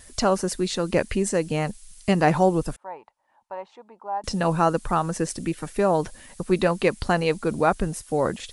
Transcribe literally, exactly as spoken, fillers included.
tells us we shall get Pisa again, and I hold with afraid. But I should be glad to know how the promise is to be fulfilled if we don't get plenty of good weapons forged.